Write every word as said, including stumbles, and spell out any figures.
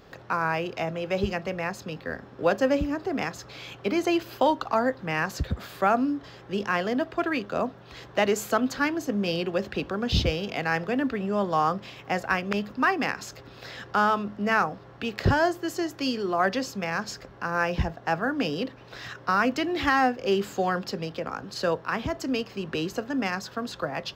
I am a Vejigante mask maker. What's a Vejigante mask? It is a folk art mask from the island of Puerto Rico that is sometimes made with paper mache, and I'm going to bring you along as I make my mask. Um, now, because this is the largest mask I have ever made, I didn't have a form to make it on. So I had to make the base of the mask from scratch.